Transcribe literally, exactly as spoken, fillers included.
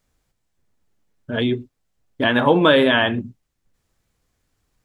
ايوه. يعني هم يعني